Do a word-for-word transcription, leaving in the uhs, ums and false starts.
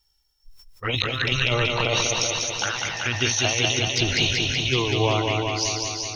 Bring your request and decide to heed your warnings.